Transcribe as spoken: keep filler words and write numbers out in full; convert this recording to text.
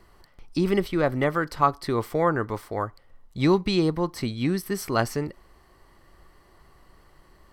Even if you have never talked to a foreigner before, you'll be able to use this lesson